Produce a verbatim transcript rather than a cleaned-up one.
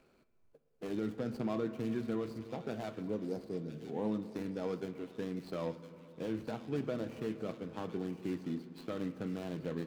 There's been some other changes. There was some stuff that happened really yesterday in the New Orleans game that was interesting. So there's definitely been a shakeup in how Dwayne Casey's starting to manage everything.